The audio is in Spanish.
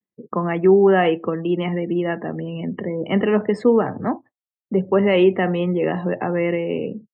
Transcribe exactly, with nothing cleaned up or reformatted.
con ayuda y con líneas de vida también entre, entre los que suban, ¿no? Después de ahí también llegas a ver eh,